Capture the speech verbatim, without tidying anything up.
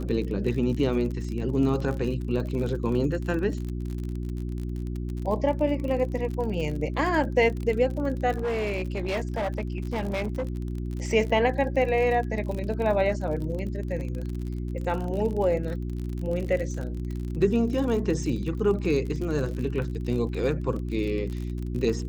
película, definitivamente sí. ¿Alguna otra película que me recomiendes, tal vez? Otra película que te recomiende. Ah, te debía comentar de que vieras Karate Kid realmente. Si está en la cartelera, te recomiendo que la vayas a ver, muy entretenida. Está muy buena, muy interesante. Definitivamente sí. Yo creo que es una de las películas que tengo que ver porque des-